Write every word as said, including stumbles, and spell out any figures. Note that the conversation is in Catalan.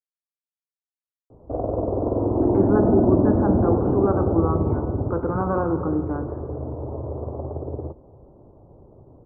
És l'atribut de Santa Úrsula de Colònia, patrona de la localitat.